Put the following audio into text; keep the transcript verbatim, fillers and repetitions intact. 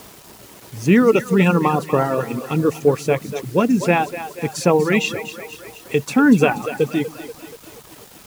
Zero to three hundred miles per hour in under four seconds. What is that acceleration? It turns out that the